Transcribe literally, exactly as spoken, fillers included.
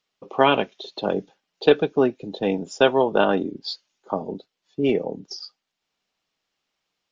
The product type typically contains several values, called fields.